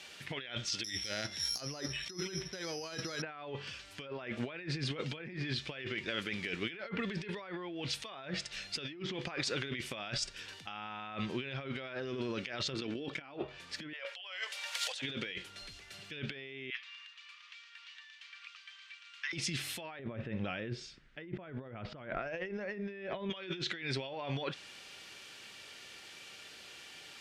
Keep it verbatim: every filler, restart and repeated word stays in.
Probably answer, to be fair. I'm like struggling to say my words right now, but like when is his when is his play pick ever been good? We're gonna open up his Div Rival Rewards first, so the Ultimate packs are gonna be first. Um, we're gonna go a little bit, get ourselves a walkout. It's gonna be a blue. What's it gonna be? It's gonna be eighty-five, I think that is. eighty-five Rojas. Sorry, uh, in the, in the on my other screen as well. I'm watching.